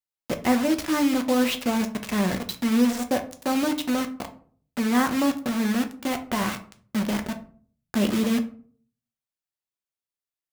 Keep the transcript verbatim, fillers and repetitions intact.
Every time the horse draws the carriage, he uses up so much muscle, and that muscle he must get back and get by eating